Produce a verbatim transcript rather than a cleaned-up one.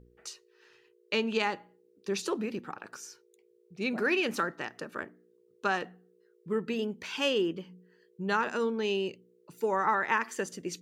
And yet they're still beauty products. The ingredients aren't that different, but we're being paid not only for our access to these